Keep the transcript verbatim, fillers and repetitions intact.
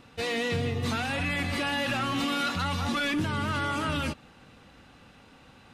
हर करम अपना